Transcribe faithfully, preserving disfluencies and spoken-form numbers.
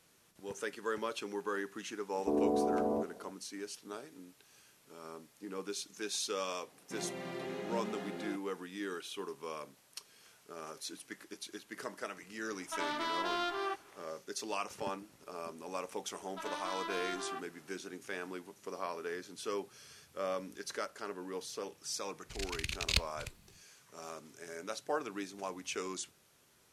Well, thank you very much, and we're very appreciative of all the folks that are going to come and see us tonight. And um, you know, this this uh, this run that we do every year is sort of um, uh, it's it's, bec- it's it's become kind of a yearly thing, you know. And, uh, it's a lot of fun. Um, a lot of folks are home for the holidays, or maybe visiting family for the holidays, and so um, it's got kind of a real cel- celebratory kind of vibe. Um, and that's part of the reason why we chose